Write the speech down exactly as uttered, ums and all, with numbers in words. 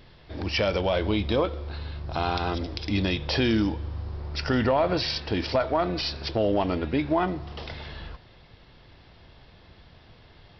We'll show the way we do it. Um, you need two screwdrivers, two flat ones, a small one and a big one.